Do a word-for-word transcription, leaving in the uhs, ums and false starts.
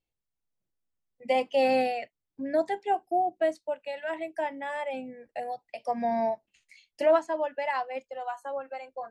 de que no te preocupes porque él va a reencarnar en, en ot- como tú lo vas a volver a ver, te lo vas a volver a encontrar.